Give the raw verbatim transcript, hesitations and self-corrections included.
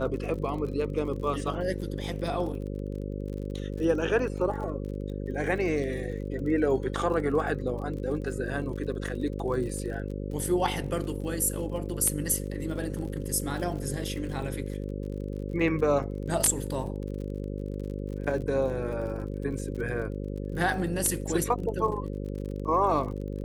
بتحب عمرو دياب جامد بقى صح؟ الاغنيه دي كنت بحبها قوي. هي الاغاني الصراحه الاغاني جميله وبتخرج الواحد لو انت لو انت زهقان وكده بتخليك كويس يعني. وفي واحد برضو كويس قوي برضو بس من الناس القديمه بقى انت ممكن تسمع لها وما تزهقش منها على فكره. مين بقى؟ بهاء سلطان. بهاء ده برنس بهاء. بهاء من الناس الكويسه. اه